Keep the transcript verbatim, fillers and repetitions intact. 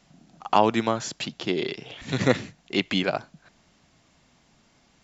Audimus P K A P lah